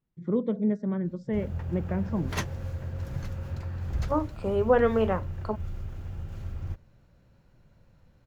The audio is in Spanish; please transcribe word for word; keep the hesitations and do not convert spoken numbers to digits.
disfruto el fin de semana, entonces me canso mucho. Ok, bueno, mira, como